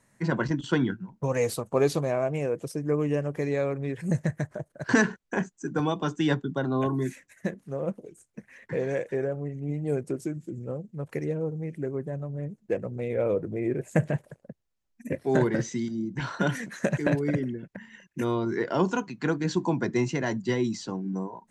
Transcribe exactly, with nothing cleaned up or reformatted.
que se aparece en tus sueños, ¿no? Por eso, por eso me daba miedo. Entonces luego ya no quería dormir. Se toma pastillas pe, para no dormir. No, pues, era, era muy niño, entonces pues, no, no quería dormir. Luego ya no me, ya no me iba a dormir. Pobrecito. Qué bueno. No, eh, otro que creo que su competencia era Jason, ¿no?